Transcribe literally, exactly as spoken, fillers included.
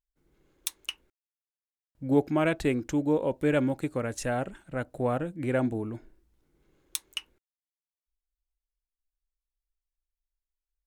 Guok marateng' tugo opira mokiko rachar, rakwar gi rambulu.